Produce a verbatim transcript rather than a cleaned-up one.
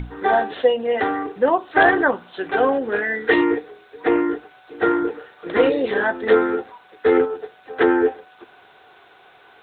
I'm singing, no friend, so don't worry. Be happy.